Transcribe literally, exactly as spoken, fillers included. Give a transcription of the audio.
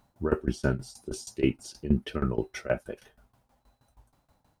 represents the state's internal traffic.